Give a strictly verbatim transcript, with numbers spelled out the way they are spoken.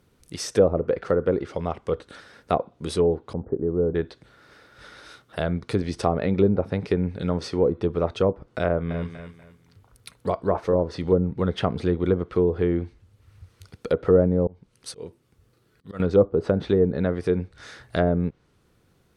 he still had a bit of credibility from that, but that was all completely eroded um, because of his time at England, I think, and, and obviously what he did with that job. Um, um, um, Rafa obviously won won a Champions League with Liverpool, who a perennial sort of runners up essentially in, in everything. Um,